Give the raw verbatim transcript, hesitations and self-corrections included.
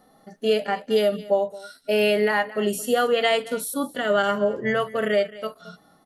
a tiempo, eh, la policía hubiera hecho su trabajo, lo correcto,